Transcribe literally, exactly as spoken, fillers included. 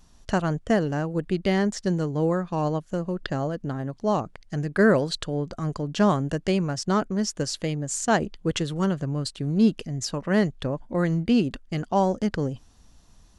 Tarantella would be danced in the lower hall of the hotel at nine o'clock, and the girls told Uncle John that they must not miss this famous sight, which is one of the most unique in Sorrento, or indeed in all Italy.